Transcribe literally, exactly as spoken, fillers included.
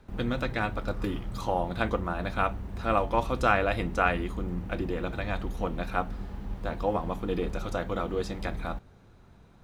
เป็นมาตรการปกติของทางกฎหมายนะครับถ้าเราก็เข้าใจและเห็นใจคุณอดิเดชและพนักงานทุกคนนะครับแต่ก็หวังว่าคุณอดิเดชจะเข้าใจพวกเราด้วยเช่นกันครับ